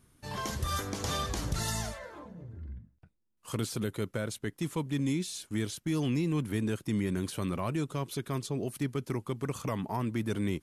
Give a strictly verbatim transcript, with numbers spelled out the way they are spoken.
Christelike perspektief op die nuus weerspieël nie noodwendig die menings van Radio Kaapse Kansel of die betrokke programaanbieder nie.